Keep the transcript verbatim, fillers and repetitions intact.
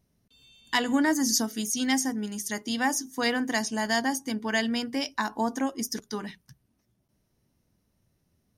Algunas de sus oficinas administrativas fueron trasladadas temporalmente a otro estructura.